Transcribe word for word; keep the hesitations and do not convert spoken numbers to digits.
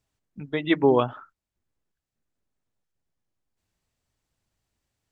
Bem de boa.